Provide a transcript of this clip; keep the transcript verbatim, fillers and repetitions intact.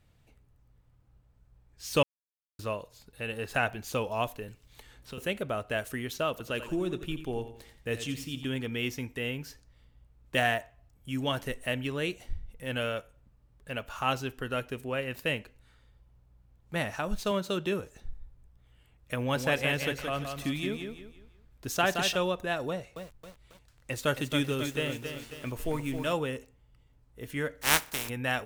so many results, and it's happened so often. So think about that for yourself. It's like, who are the people that you see doing amazing things that you want to emulate in a in a positive, productive way, and think, man, how would so-and-so do it? And once, and once that, that answer, answer comes, comes to you, you decide, decide to show up that way and start, and to, start do to do those things. things. And before you know it, if you're acting in that